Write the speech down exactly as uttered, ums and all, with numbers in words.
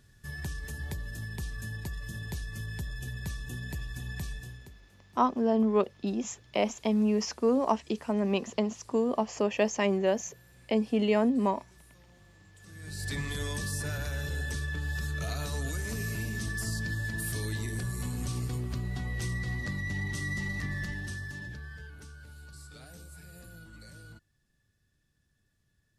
Auckland Road East, S M U School of Economics and School of Social Sciences, and Hillion Mall.